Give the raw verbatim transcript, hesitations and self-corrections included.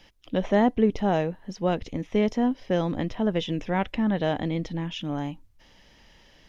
Lothaire-Bluteau has worked in theatre, film and television throughout Canada and internationally.